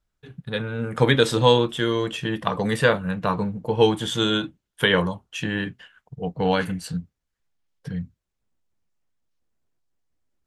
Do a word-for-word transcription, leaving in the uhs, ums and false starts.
嗯，COVID 的时候就去打工一下，然后打工过后就是飞了咯，去国国外公司。对。